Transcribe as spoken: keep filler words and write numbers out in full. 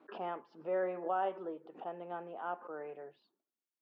Camps vary widely depending on the operators.